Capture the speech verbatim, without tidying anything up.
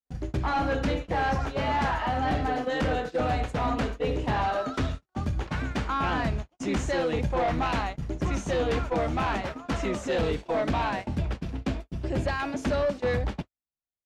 On the big couch, yeah, I like my little joints on the big couch. I'm too silly for my, too silly for my, too silly for my. Cause I'm a soldier.